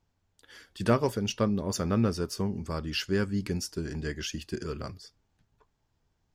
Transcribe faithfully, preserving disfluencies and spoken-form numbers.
Die darauf entstandene Auseinandersetzung war die schwerwiegendste in der Geschichte Irlands.